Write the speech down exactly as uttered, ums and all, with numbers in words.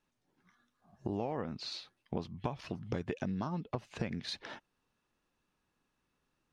Lawrence was baffled by the amount of things